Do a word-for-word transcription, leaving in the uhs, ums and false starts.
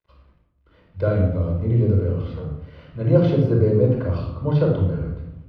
די, כבר, תני לי לדבר עכשיו. נניח שזה באמת כך, כמו שאת אומרת.